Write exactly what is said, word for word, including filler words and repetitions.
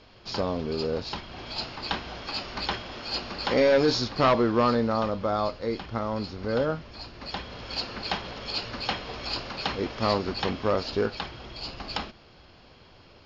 song to this. And this is probably running on about eight pounds of air. Eight pounds of compressed air.